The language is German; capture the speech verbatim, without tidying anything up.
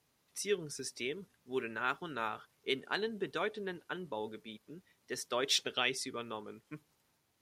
Zierungssystem wurde nach und nach in allen bedeutenden Anbaugebieten des Deutschen Reichs übernommen.